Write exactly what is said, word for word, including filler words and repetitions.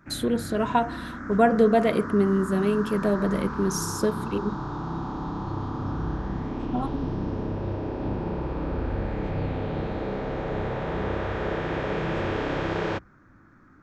الصورة الصراحة. وبرضه بدأت من زمان كده وبدأت من الصفر يعني. اه.